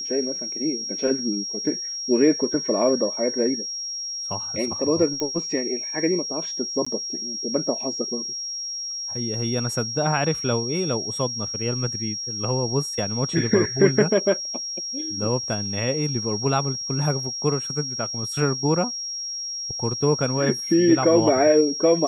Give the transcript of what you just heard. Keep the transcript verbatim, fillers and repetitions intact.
شايل مثلا كتير، كان شايل كورتين وغير كورتين في العارضه وحاجات غريبه. صح يعني انت صح برضك بص، يعني الحاجه دي ما بتعرفش تتظبط، يعني تبقى انت وحظك برضه. هي هي انا صدقها، عارف لو ايه، لو قصادنا في ريال مدريد اللي هو بص يعني ماتش ليفربول ده، اللي هو بتاع النهائي، ليفربول عملت كل حاجه في الكوره، شاطت بتاع خمستاشر كوره، وكورتوا كان واقف في بيلعب قوم لوحده. عال قوم